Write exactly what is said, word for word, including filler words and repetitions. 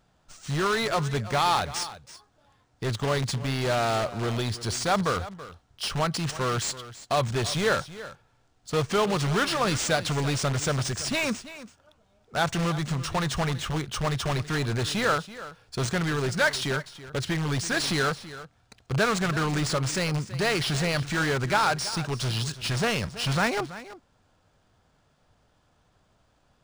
Fury of the Gods is going to be uh, released December twenty-first of this year. So the film was originally set to release on December sixteenth, after moving from twenty twenty to twenty twenty-three to this year. So it's going to be released next year, but it's being released this year. But then it was going to be released on the same day, Shazam! Fury of the Gods, sequel to Shazam. Shazam?